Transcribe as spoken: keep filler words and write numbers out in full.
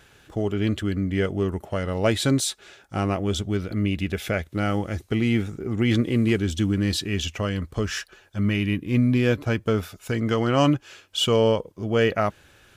ported into India will require a license, and that was with immediate effect. Now, I believe the reason India is doing this is to try and push a made in India type of thing going on. So the way Apple